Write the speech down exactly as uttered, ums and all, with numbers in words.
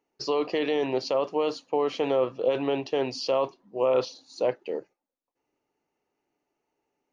It is located in the southwest portion of Edmonton's South West sector.